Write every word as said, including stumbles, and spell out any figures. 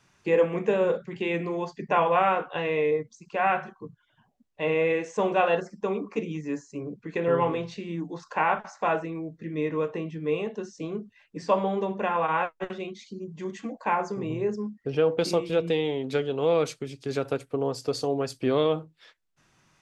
que era muita, porque no hospital lá, é, psiquiátrico, é, são galeras que estão em crise, assim, porque Uhum. normalmente os CAPs fazem o primeiro atendimento, assim, e só mandam para lá gente que, de último caso Uhum. mesmo, Já é um pessoal que já que tem diagnóstico, de que já tá, tipo, numa situação mais pior.